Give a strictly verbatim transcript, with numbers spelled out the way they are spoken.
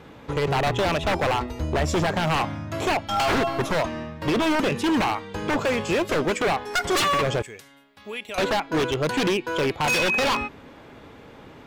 可以达到这样的效果啦。来试一下看哈，跳，哦，不错，离得有点近吧，都可以直接走过去了，就是不掉下去。微调一下位置和距离，这一趴就 OK 了。